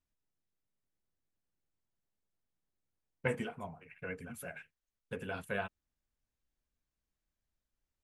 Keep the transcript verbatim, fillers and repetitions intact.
Betty la... No, marica, es que Betty la fea. Betty la fea.